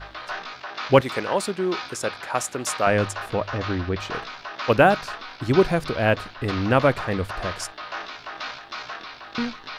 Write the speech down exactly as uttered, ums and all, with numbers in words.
What you can also do is set custom styles for every widget. For that, you would have to add another kind of text.